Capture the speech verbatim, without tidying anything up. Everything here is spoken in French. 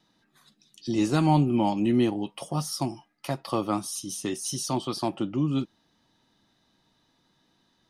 Les amendements numéros trois cent quatre-vingt-six et six cent soixante-douze